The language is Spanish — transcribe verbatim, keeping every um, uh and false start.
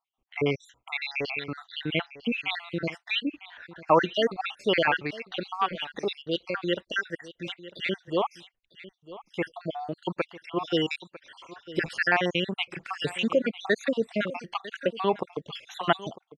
ahorita se habilitaron tres becas abiertas de dos, que es como un competitivo de que trae un equipo de cinco mejores de este juego porque pues es una